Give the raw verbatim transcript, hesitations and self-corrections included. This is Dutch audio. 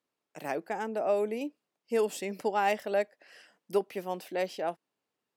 ruiken aan de olie. Heel simpel eigenlijk. Dopje van het flesje af.